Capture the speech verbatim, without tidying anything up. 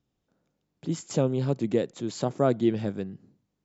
please tell me how to get to SAFRA Game Haven